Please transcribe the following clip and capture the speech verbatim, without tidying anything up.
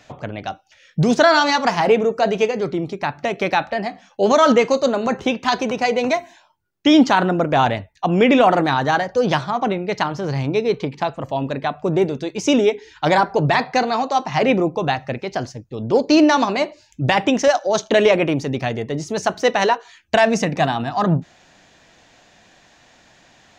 करने का। दूसरा नाम यहाँ पर हैरी ब्रूक का दिखेगा जो टीम की कैप्टन के कैप्टन है। ओवरऑल देखो तो नंबर ठीक ठाक ही दिखाई देंगे, तीन चार नंबर पे आ रहे हैं, अब मिडिल ऑर्डर में आ जा रहा है, तो यहां पर इनके चांसेस रहेंगे कि ठीक ठाक परफॉर्म करके आपको दे दो। तो इसीलिए अगर आपको बैक करना हो तो आप हैरी ब्रूक को बैक करके चल सकते हो। दो तीन नाम हमें बैटिंग से ऑस्ट्रेलिया की टीम से दिखाई देते हैं, जिसमें सबसे पहला ट्रेविस हेड का नाम है। और